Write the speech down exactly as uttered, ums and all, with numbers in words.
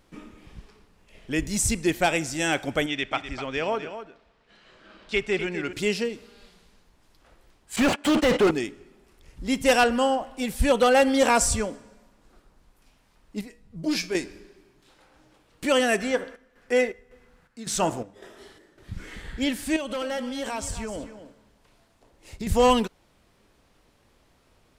les disciples des pharisiens accompagnés des partisans d'Hérode, qui étaient venus le piéger, furent tout étonnés. Littéralement, ils furent dans l'admiration, ils, bouche bée, plus rien à dire, et ils s'en vont. Ils furent dans l'admiration. Il faut rendre